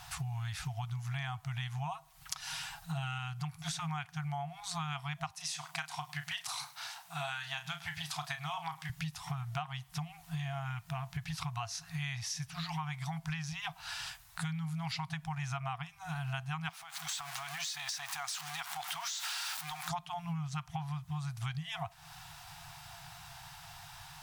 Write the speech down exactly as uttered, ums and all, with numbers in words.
Il faut, il faut renouveler un peu les voix. Euh, donc nous sommes actuellement onze, euh, répartis sur quatre pupitres. Il euh, y a deux pupitres ténors, un pupitre baryton et un, un pupitre basse. Et c'est toujours avec grand plaisir que nous venons chanter pour les Amarines. La dernière fois que nous sommes venus, c'est, ça a été un souvenir pour tous. Donc quand on nous a proposé de venir,